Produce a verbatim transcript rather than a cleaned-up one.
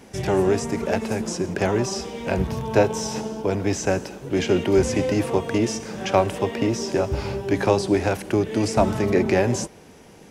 Terroristic attacks in Paris, and that's when we said we shall do a C D for peace, chant for peace, yeah, because we have to do something against